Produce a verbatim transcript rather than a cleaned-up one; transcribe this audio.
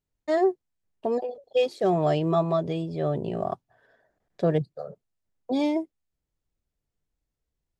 ね。コミュニケーションは今まで以上には取れそうね。